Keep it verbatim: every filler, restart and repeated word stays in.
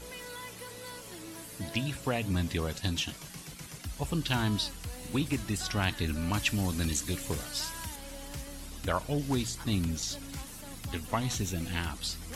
Defragment your attention. Oftentimes, we get distracted much more than is good for us. There are always things, devices and apps